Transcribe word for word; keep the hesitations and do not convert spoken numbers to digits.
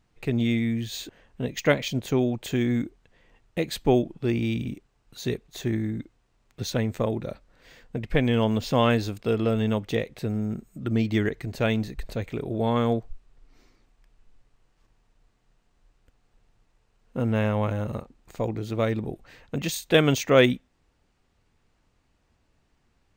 can use an extraction tool to export the zip to the same folder. And depending on the size of the learning object and the media it contains, it can take a little while. And now our folder is available. And just to demonstrate